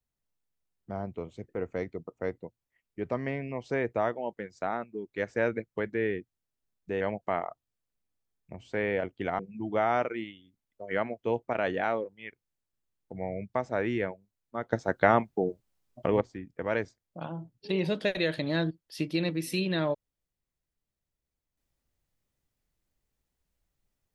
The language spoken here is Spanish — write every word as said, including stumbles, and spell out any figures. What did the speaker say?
Ah, entonces, perfecto, perfecto. Yo también, no sé, estaba como pensando qué hacer después de, de digamos, para, no sé, alquilar un lugar y nos íbamos todos para allá a dormir, como un pasadía, un- una casa campo, algo así, ¿te parece? Ah, sí, eso estaría genial. Si tiene piscina o